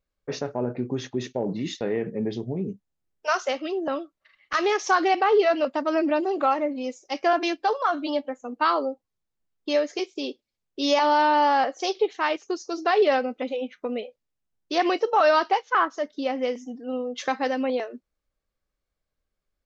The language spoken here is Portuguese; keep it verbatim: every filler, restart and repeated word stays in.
Você fala que o cuscuz paulista é, é mesmo ruim? Nossa, é ruimzão. A minha sogra é baiana, eu tava lembrando agora disso. É que ela veio tão novinha pra São Paulo que eu esqueci. E ela sempre faz cuscuz baiano pra gente comer. E é muito bom, eu até faço aqui, às vezes, no- de café da manhã.